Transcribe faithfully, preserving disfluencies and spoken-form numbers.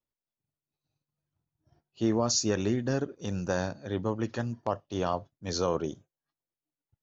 He was a leader in the Republican Party of Missouri.